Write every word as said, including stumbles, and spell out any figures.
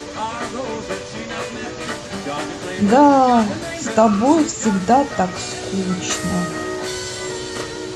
Да, с тобой всегда так скучно.